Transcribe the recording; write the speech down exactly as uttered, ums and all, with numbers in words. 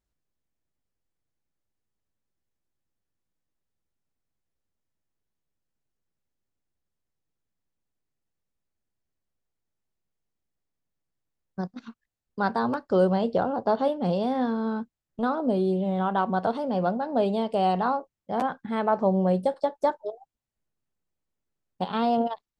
mà tao, mà tao mắc cười mày chỗ là tao thấy mày á, ờ, nói mì này nọ độc mà tao thấy mày vẫn bán mì nha kìa, đó đó hai ba thùng mì chất chất chất vậy. Thì ai